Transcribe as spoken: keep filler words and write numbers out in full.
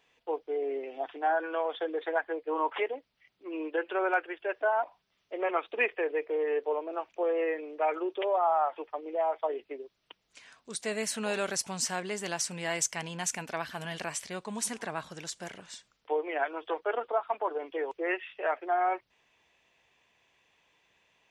porque al final no es el desenlace que uno quiere. Dentro de la tristeza es menos triste, de que por lo menos pueden dar luto a su familia fallecido. Usted es uno de los responsables de las unidades caninas que han trabajado en el rastreo. ¿Cómo es el trabajo de los perros? Pues mira, nuestros perros trabajan por venteo, que es al final